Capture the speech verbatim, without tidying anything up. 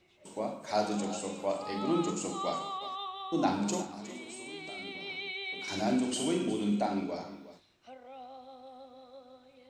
가드 족속과 에브론 족속과 또 남쪽 가나안 족속의 모든 땅과